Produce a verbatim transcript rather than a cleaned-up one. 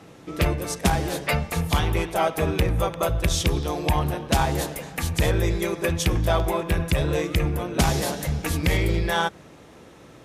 To the sky, find it hard to live, but the shoe don't wanna die. Telling you the truth, I wouldn't tell you a liar. It may not.